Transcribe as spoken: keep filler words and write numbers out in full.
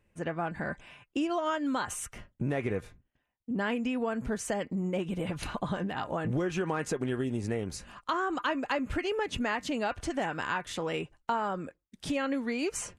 positive on her. Elon Musk. Negative. ninety-one percent negative on that one. Where's your mindset when you're reading these names? Um, I'm I'm pretty much matching up to them, actually. Um, Keanu Reeves.